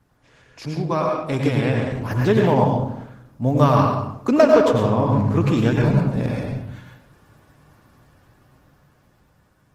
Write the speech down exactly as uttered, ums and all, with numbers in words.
중국에게 완전히 뭐 뭔가 끝날 것처럼 그렇게 이야기하는데